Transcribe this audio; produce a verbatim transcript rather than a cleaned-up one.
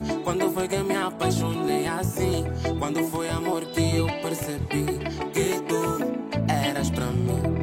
Quando foi que me apaixonei assim? Quando foi amor que eu percebi que tu eras pra mim?